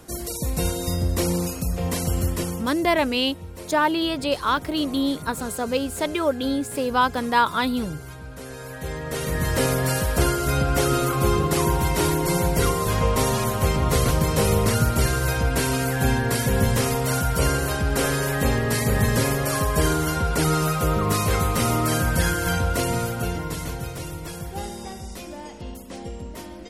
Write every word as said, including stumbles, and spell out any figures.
मंदिर में चालीहे जे आख़िरी ॾींहुं असां सभई सॼो ॾींहुं सेवा कंदा आहियूं।